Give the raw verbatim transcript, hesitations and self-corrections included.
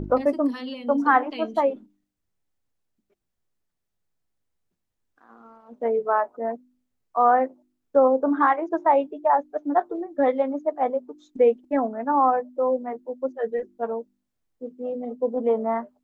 तो फिर ऐसे तुम घर लेने से ना तुम्हारी तो सही। टेंशन। हाँ, सही बात है। और तो तुम्हारी सोसाइटी के आसपास मतलब तुमने घर लेने से पहले कुछ देखे होंगे ना, और तो मेरे को कुछ सजेस्ट करो क्योंकि मेरे को भी लेना है।